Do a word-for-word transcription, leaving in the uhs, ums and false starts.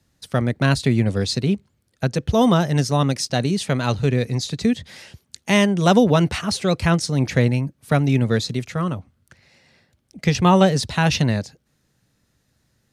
from McMaster University, a diploma in Islamic Studies from Al Huda Institute, and level one pastoral counseling training from the University of Toronto. Kshmala is passionate